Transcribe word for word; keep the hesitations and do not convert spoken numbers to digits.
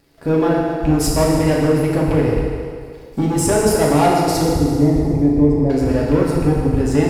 Câmara Municipal de Vereadores de Campo Alegre. Iniciando os trabalhos, o senhor presidente cumprimentou os colegas vereadores, o público presente,